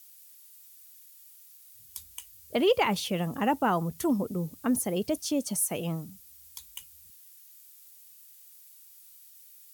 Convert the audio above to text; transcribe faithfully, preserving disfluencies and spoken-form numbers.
ɗari da ashirin a raba wa mutum huɗu, amsar ita ce casa'in.